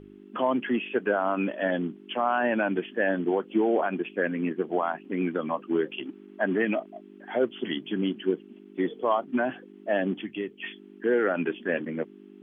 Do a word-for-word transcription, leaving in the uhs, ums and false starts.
can't we sit down and try and understand what your understanding is of why things are not working? And then hopefully to meet with his partner and to get her understanding of